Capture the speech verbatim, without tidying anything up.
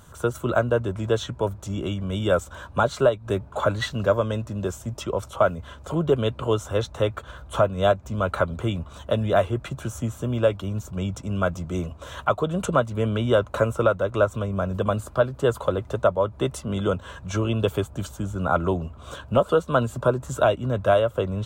successful under the leadership of D A mayors, much like the coalition government in the city of Tshwane, through the Metro's hashtag Tshwane ya Tima campaign, and we are happy to see similar gains made in Madibeng. According to Madibeng Mayor Councillor Douglas Maimane, the municipality has collected about thirty million during the festive season alone. Northwest municipalities are in a dire financial